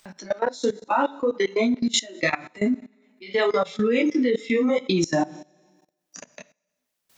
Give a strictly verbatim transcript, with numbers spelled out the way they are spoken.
attraverso il parco degli Englischer Garten ed è un affluente del fiume Isar.